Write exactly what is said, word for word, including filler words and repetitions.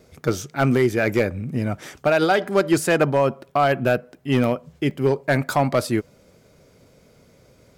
because I'm lazy again, you know. But I like what you said about art, that, you know, it will encompass you.